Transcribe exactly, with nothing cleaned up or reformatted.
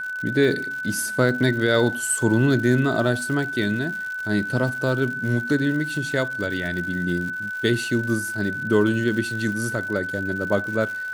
Bir de istifa etmek veyahut sorunun nedenini araştırmak yerine hani taraftarı mutlu edebilmek için şey yaptılar yani bildiğin. Beş yıldız hani dördüncü ve beşinci yıldızı taktılar kendilerine. Baktılar